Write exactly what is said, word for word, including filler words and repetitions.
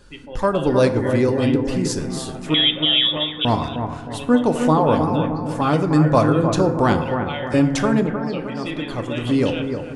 Part of the leg of veal into pieces. Prawn. Sprinkle flour on them, fry them in butter until brown, then turn in enough to cover the veal.